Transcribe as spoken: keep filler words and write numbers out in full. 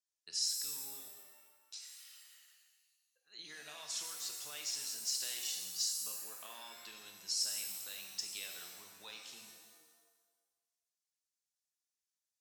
the school. You're at all sorts of places and stations, but we're all doing the same thing together. We're waking